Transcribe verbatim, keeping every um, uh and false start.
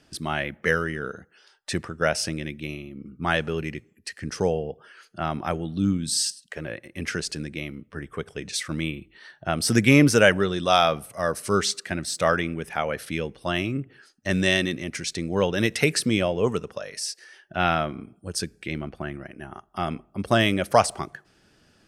is my barrier to progressing in a game, my ability to, to control, um, I will lose kind of interest in the game pretty quickly, just for me. Um, so the games that I really love are first kind of starting with how I feel playing, and then an interesting world. And it takes me all over the place. Um, what's a game I'm playing right now? Um, I'm playing a Frostpunk.